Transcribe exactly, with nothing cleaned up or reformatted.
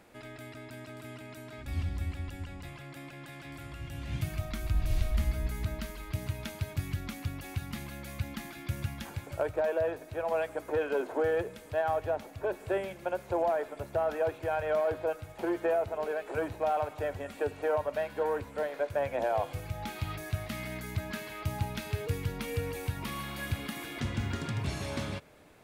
Okay, ladies and gentlemen and competitors, we're now just fifteen minutes away from the start of the Oceania Open two thousand eleven Canoe Slalom Championships here on the Mangori Stream at Mangahao.